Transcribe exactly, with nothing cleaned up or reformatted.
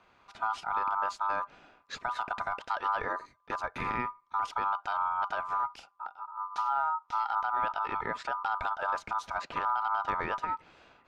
Fahrschule am besten eine Sprachübertragter über, also Ü, ausbilden mit dem, mit dem Wort. Dann wird dann über, alles kannst du als Kind, dann wird